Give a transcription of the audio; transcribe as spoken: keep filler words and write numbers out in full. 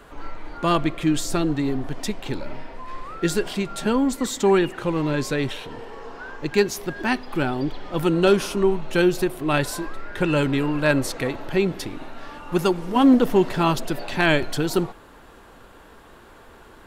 Barbecue Sunday in particular, is that she tells the story of colonisation against the background of a notional Joseph Lycett colonial landscape painting, with a wonderful cast of characters and